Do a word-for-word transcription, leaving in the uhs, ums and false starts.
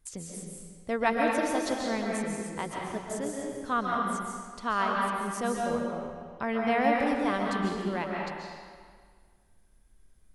The records of such occurrences as eclipses, comets, tides, and so forth are invariably found to be correct.